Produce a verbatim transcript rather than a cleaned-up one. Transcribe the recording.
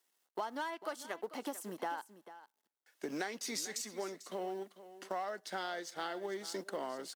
완화할 것이라고 밝혔습니다. The nineteen sixty-one code prioritized highways and cars